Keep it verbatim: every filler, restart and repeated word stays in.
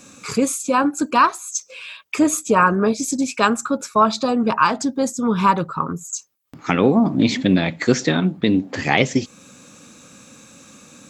Christian zu Gast. Christian, möchtest du dich ganz kurz vorstellen, wie alt du bist und woher du kommst? Hallo, ich bin der Christian, bin dreißig